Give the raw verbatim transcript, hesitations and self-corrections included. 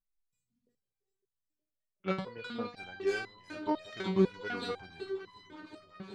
La première phase de la guerre n'apporte que de bonnes nouvelles aux Japonais.